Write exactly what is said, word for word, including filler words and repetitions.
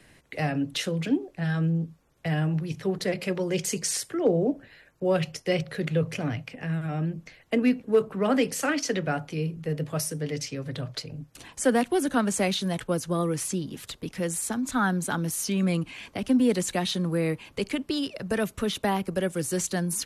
um, children, um, um, we thought, okay, well, let's explore what that could look like. Um, and we were rather excited about the, the, the possibility of adopting. So that was a conversation that was well received, because sometimes I'm assuming that can be a discussion where there could be a bit of pushback, a bit of resistance